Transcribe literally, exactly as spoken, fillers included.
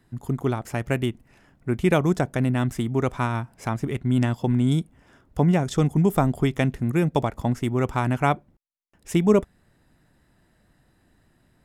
คุณกุหลาบสายประดิษฐ์หรือที่เรารู้จักกันในนามศรีบุรพาสามสิบเอ็ดมีนาคมนี้ผมอยากชวนคุณผู้ฟังคุยกันถึงเรื่องประวัติของศรีบุรพานะครับศรีบุรพา